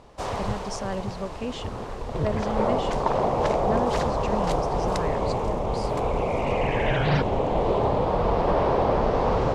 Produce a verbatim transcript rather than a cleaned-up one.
It had decided his vocation, fed his ambition, nourished his dreams, desires, hopes.